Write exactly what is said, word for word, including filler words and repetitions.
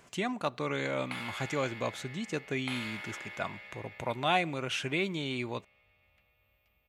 тем, которые хотелось бы обсудить. Это и, так сказать, там про, про найм, и расширение, и вот